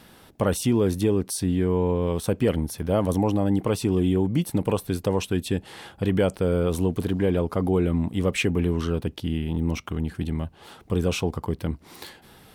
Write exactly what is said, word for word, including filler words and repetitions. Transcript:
просила сделать ее соперницей, да, возможно, она не просила ее убить, но просто из-за того, что эти ребята злоупотребляли алкоголем и вообще были уже такие, немножко у них, видимо, произошел какой-то